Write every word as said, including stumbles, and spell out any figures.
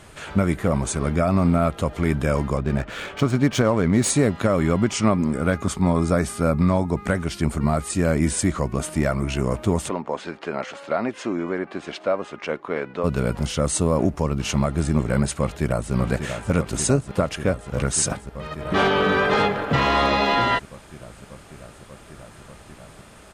Navikavamo se lagano na topli deo godine. Što se tiče ove emisije, kao i obično, rekao smo zaista mnogo pregršt informacija iz svih oblasti javnog života. Uostalom, posjetite našu stranicu i uverite se šta vas očekuje do devetnaest časova u porodičnom magazinu Vreme, sport i razonode r t s tačka r s.